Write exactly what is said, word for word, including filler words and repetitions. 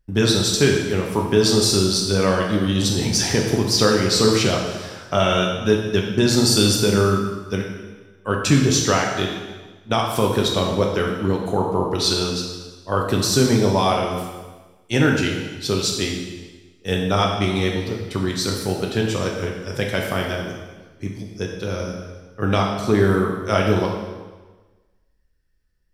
business too. You know, for businesses that are, you were using the example of starting a surf shop, uh, the, the businesses that are that are too distracted, not focused on what their real core purpose is, are consuming a lot of energy, so to speak, and not being able to, to reach their full potential. I, I think I find that with people that uh, are not clear. I do a lot